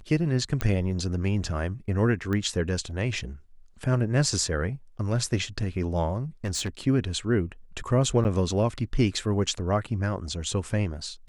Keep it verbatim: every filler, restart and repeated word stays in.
Kit and his companions in the meantime, in order to reach their destination, found it necessary, unless they should take a long and circuitous route, to cross one of those lofty peaks for which the Rocky Mountains are so famous.